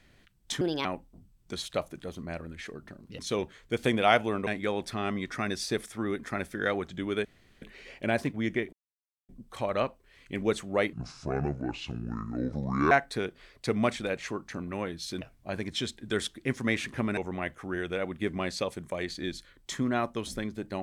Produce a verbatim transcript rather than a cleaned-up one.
tuning out the stuff that doesn't matter in the short term. Yeah. So the thing that I've learned at Yellow Time, you're trying to sift through it and trying to figure out what to do with it. And I think we get caught up in what's right in front of us and we overreact to, to much of that short-term noise. And yeah. I think it's just, there's information coming over my career that I would give myself advice is tune out those things that don't